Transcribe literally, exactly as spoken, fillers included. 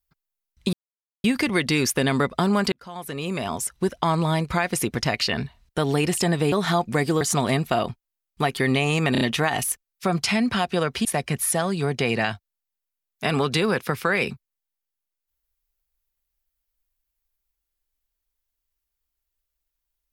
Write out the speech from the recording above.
You could reduce the number of unwanted calls and emails with online privacy protection. The latest innovation will help regular personal info, like your name and an address, from ten popular pieces that could sell your data. And we'll do it for free.